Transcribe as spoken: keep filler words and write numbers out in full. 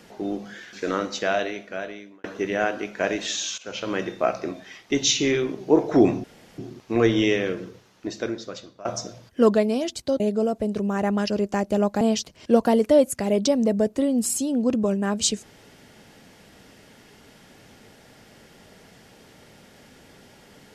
finanțare, care materiale, care și așa mai departe. Deci, oricum, noi ne stărim să facem față. Logănești tot regulă pentru marea majoritate a locanești, localități care gem de bătrâni singuri, bolnavi și